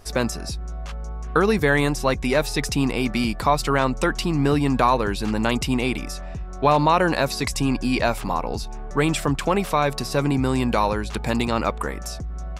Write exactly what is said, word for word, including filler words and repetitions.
Expenses. Early variants like the F sixteen A B cost around thirteen million dollars in the nineteen eighties, while modern F sixteen E F models range from twenty-five to seventy million dollars depending on upgrades.